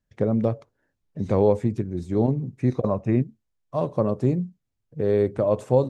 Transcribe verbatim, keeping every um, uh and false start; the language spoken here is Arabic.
الكلام ده. انت هو في تلفزيون في قناتين. اه قناتين. آه كاطفال